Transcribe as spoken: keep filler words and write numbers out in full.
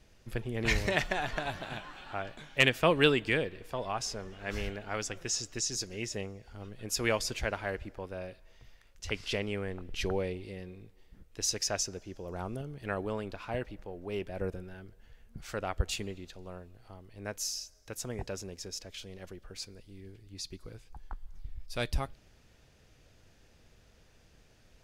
company anymore. uh, and it felt really good. It felt awesome. I mean, I was like, this is this is amazing. Um, and so we also try to hire people that take genuine joy in the success of the people around them and are willing to hire people way better than them for the opportunity to learn. Um, and that's that's something that doesn't exist actually in every person that you you speak with. So I talked